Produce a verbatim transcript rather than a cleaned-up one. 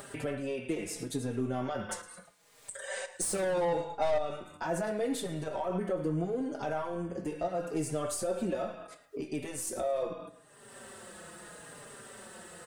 twenty-eight days, which is a lunar month. So, um, as I mentioned, the orbit of the moon around the Earth is not circular. It is uh,